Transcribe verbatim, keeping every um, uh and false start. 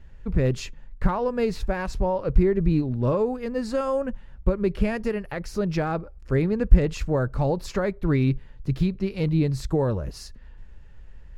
pitch. Colome's fastball appeared to be low in the zone, but McCann did an excellent job framing the pitch for a called strike three to keep the Indians scoreless.